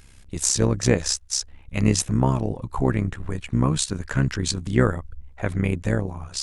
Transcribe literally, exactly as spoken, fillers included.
It still exists and is the model according to which most of the countries of Europe have made their laws.